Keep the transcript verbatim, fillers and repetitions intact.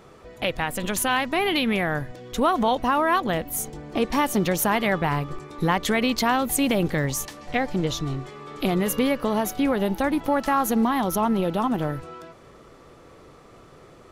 A passenger side vanity mirror, twelve volt power outlets, a passenger side airbag, latch-ready child seat anchors, air conditioning, and this vehicle has fewer than thirty-four thousand miles on the odometer.